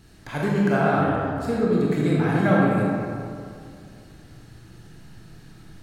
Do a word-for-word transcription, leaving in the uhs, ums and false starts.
받으니까 세금이 이제 굉장히 많이 나오게 돼요.